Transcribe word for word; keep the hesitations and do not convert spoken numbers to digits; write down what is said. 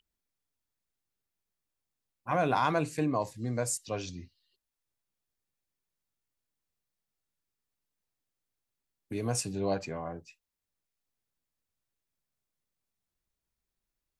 عمل عمل فيلم او فيلمين بس تراجيدي. بيمثل دلوقتي اه عادي.